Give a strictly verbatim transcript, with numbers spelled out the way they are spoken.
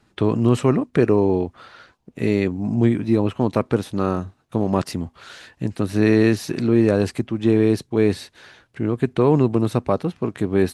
to- no solo, pero eh, muy, digamos, con otra persona como máximo. Entonces, lo ideal es que tú lleves, pues, primero que todo, unos buenos zapatos, porque pues